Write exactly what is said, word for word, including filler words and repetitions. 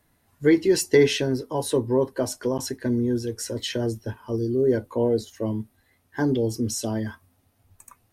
Radio stations also broadcast classical music such as the Hallelujah Chorus from Handel's Messiah.